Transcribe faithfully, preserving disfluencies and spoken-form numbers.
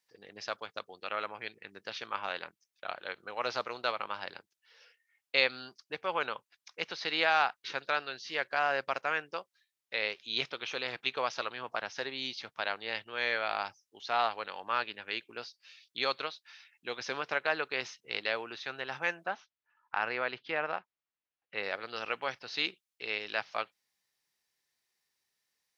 en, en esa puesta a punto. Ahora hablamos bien en detalle más adelante. La, la, me guardo esa pregunta para más adelante. Eh, después, bueno, esto sería ya entrando en sí a cada departamento. Eh, y esto que yo les explico va a ser lo mismo para servicios, para unidades nuevas, usadas, bueno, o máquinas, vehículos y otros. Lo que se muestra acá es lo que es eh, la evolución de las ventas, arriba a la izquierda, eh, hablando de repuestos, ¿sí? Eh, la